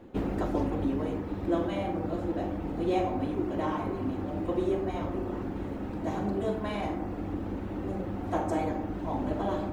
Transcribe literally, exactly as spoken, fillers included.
กับคนคนนี้เว้ยแล้วแม่มึงก็คือแบบมึงก็แยกออกมาอยู่ก็ได้อะไรเงี้ยมึงก็ไปเยี่ยมแม่ดีกว่าแต่ถ้ามึงเลือกแม่มึงตัดใจออกได้ปะล่ะ